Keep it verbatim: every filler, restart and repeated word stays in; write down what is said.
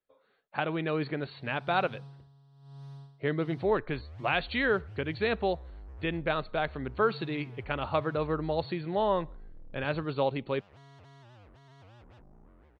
How do we know he's going to snap out of it here moving forward? Because last year, good example, didn't bounce back from adversity. It kind of hovered over him all season long, and as a result, he played